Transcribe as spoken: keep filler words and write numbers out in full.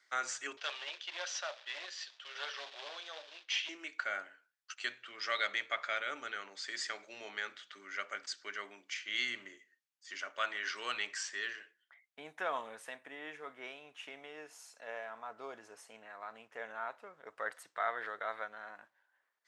Mas eu também queria saber se tu já jogou em algum time, cara. Porque tu joga bem pra caramba, né? Eu não sei se em algum momento tu já participou de algum time, se já planejou, nem que seja. Então, eu sempre joguei em times é, amadores, assim, né? Lá no internato, eu participava, jogava na,